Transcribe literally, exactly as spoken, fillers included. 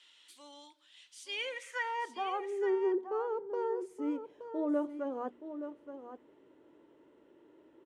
Si ces dames ne veulent pas passer, on leur fera, on leur fera.